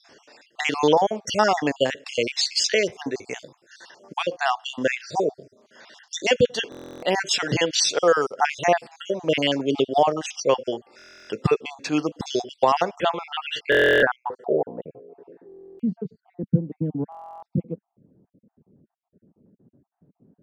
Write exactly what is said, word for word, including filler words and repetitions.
a long time in that case, he saith unto him, Wilt thou be made whole? The impotent answered him, Sir, I have no man when the water is troubled to put me into the pool. While I'm coming out of the air before me. Jesus saith unto him, Rise, take it